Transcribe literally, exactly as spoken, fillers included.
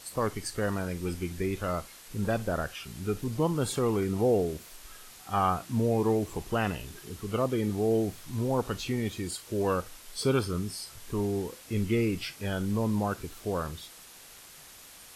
start experimenting with big data in that direction. That would not necessarily involve uh, more role for planning. It would rather involve more opportunities for citizens to engage in non-market forums.